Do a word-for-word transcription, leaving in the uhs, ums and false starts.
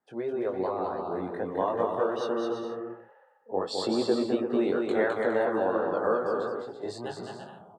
It's really alive, where you can love a person, or see them deeply, or care for them, or the earth is not.